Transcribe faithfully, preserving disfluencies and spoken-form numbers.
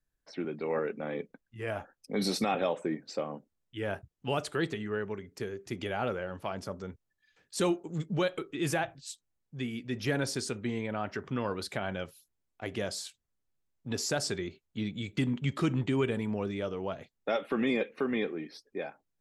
through the door at night. Yeah. It was just not healthy. So yeah. Well, that's great that you were able to, to, to get out of there and find something. So what is that the, the genesis of being an entrepreneur was kind of, I guess, necessity. You, you didn't, you couldn't do it anymore the other way. That for me, for me, at least. Yeah.